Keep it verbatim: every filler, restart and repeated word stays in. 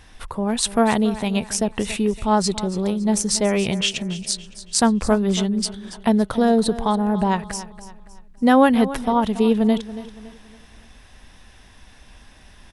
Of course, for anything except a few positively necessary instruments, some provisions, and the clothes upon our backs. No one had thought of even it.